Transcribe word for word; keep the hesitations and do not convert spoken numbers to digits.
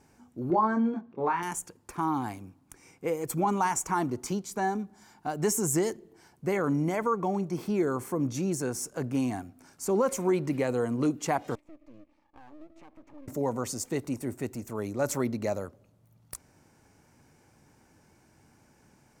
One last time. It's one last time to teach them. Uh, this is it. They are never going to hear from Jesus again. So let's read together in Luke chapter fifty, uh, Luke chapter twenty-four, verses fifty through fifty-three. Let's read together.